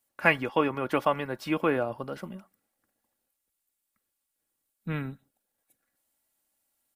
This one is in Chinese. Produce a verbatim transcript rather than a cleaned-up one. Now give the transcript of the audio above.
看以后有没有这方面的机会啊，或者什么样。嗯。